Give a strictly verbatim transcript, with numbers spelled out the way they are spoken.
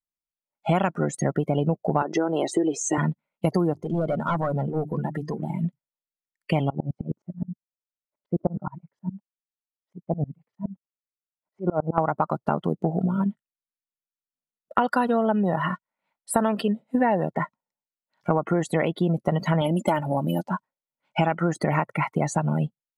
Herra Brewster piteli nukkuvaa Johnia sylissään ja tuijotti lieden avoimen luukun läpi tuleen. Kello oli seitsemän. Sitten kahdeksan. Sitten yhdeksän. Silloin Laura pakottautui puhumaan. Alkaa jo olla myöhä. Sanonkin hyvää yötä. Rouva Brewster ei kiinnittänyt häneen mitään huomiota. Herra Brewster hätkähti ja sanoi,